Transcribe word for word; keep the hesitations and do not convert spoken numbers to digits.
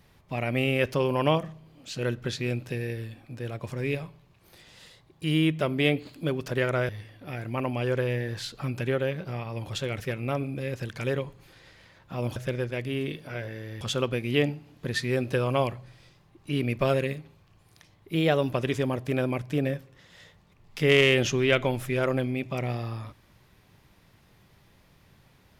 Para mí es todo un honor ser el presidente de la cofradía y también me gustaría agradecer a hermanos mayores anteriores, a don José García Hernández, el Calero, a don José desde aquí, a José López Guillén, presidente de honor, y mi padre, y a don Patricio Martínez Martínez, que en su día confiaron en mí para